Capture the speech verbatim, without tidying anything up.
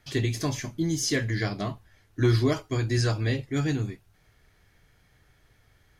acheter l'extension initiale du jardin, le joueur peut désormais le rénover.